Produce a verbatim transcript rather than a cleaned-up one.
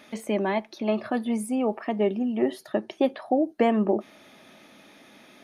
de ses maîtres qui l'introduisit auprès de l'illustre Pietro Bembo.